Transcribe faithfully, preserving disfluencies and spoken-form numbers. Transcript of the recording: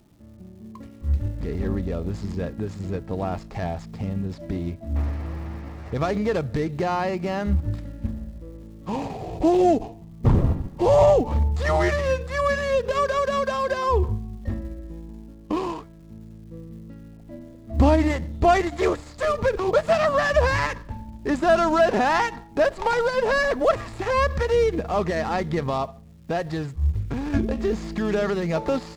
Okay, here we go. This is it. This is it. The last task. Can this be? If I can get a big guy again. Oh! Oh! You idiot! You idiot! No! No! No! No! No! Bite it! Bite it! You stupid! Is that a red hat? Is that a red hat? That's my red hat! What is happening? Okay, I give up. That just... That just screwed everything up. Those